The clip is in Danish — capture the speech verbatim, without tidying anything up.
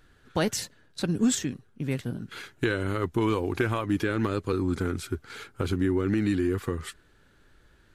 bredt sådan udsyn i virkeligheden. Ja, både og. Det har vi. Det er en meget bred uddannelse. Altså, vi er jo almindelige læger først.